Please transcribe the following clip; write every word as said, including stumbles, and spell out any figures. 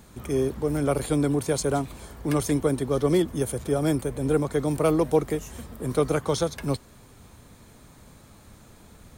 Que bueno, en la región de Murcia serán unos cincuenta y cuatro mil y efectivamente tendremos que comprarlo porque, entre otras cosas, nos